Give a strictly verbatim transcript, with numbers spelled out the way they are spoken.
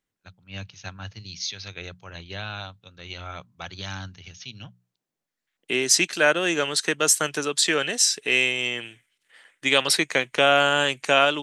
la comida quizá más deliciosa que haya por allá, donde haya variantes y así, ¿no? Eh, sí, claro, digamos que hay bastantes opciones. em, digamos que ca- cada, en cada